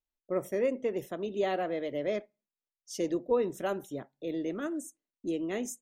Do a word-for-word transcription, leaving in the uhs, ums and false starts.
Procedente de familia árabe bereber, se educó en Francia, en Le Mans y en Aix